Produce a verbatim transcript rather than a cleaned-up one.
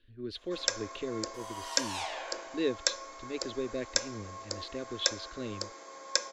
who was forcibly carried over the sea, lived to make his way back to England and establish his claim